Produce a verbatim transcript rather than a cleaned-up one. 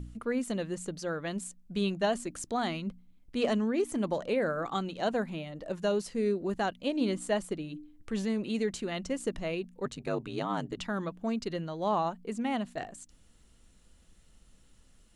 reason of this observance being thus explained, the unreasonable error, on the other hand, of those who, without any necessity, presume either to anticipate or to go beyond the term appointed in the law is manifest.